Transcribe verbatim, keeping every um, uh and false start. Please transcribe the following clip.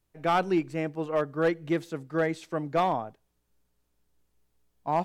Godly examples are great gifts of grace from God.